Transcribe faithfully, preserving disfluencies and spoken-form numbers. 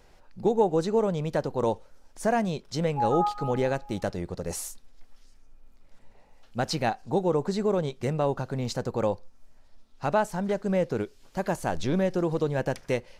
ごごごじごろに見たところ、さらに地面が大きく盛り上がっていたということです。町がごごろくじごろに現場を確認したところ、幅さんびゃくメートル、高さじゅうメートルほどにわたって